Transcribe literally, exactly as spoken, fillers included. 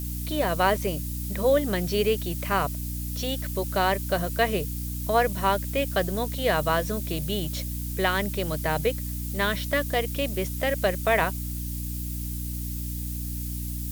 की आवाज़ें, ढोल मंजीरे की थाप, चीख पुकार कह-कहे, और भागते कदमों की आवाज़ों के बीच, प्लान के मुताबिक, नाश्ता करके बिस्तर पर पड़ा